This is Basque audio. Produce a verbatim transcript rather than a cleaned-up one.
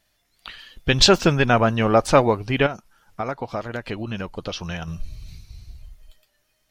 Pentsatzen dena baino latzagoak dira halako jarrerak egunerokotasunean.